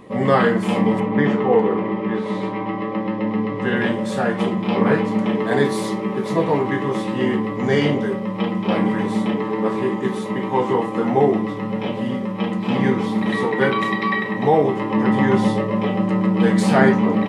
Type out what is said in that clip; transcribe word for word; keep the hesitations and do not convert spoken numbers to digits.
ninth of Beethoven is very exciting, right? And it's it's not only because he named it like this, but he, it's because of the mode he, he used. So that mode produces the excitement.